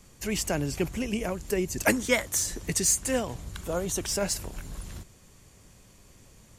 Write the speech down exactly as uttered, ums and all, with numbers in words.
Three standard is completely outdated, and yet it is still very successful.